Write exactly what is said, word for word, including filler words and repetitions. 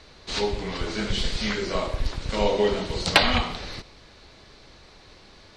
Potpuno zemljišne knjige za ova godina poslovanja.